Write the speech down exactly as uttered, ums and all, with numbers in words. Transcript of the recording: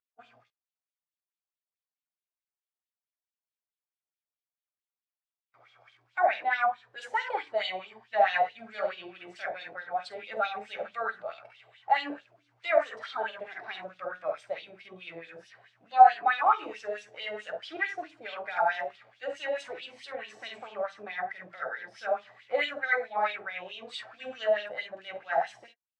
There's a ton of different kinds of Thursdays that you can use. But what I use is, is a Peterson Field Guide. This is for Eastern and Central North American birds, so it is a very wide range. We live in the Midwest.